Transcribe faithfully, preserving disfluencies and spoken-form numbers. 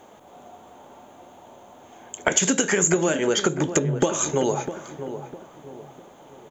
А че ты так разговариваешь, как будто бахнула?